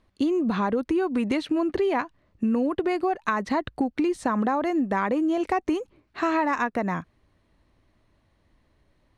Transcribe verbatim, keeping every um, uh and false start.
ᱤᱧ ᱵᱷᱟᱨᱚᱛᱤᱭᱚ ᱵᱤᱫᱮᱥ ᱢᱚᱱᱛᱨᱤᱭᱟᱜ ᱱᱳᱴ ᱵᱮᱜᱚᱨ ᱟᱡᱷᱟᱴ ᱠᱩᱠᱞᱤ ᱥᱟᱢᱲᱟᱣ ᱨᱮᱱ ᱫᱟᱲᱮ ᱧᱮᱞ ᱠᱟᱛᱮᱧ ᱦᱟᱦᱟᱲᱟᱜ ᱟᱠᱟᱱᱟ ᱾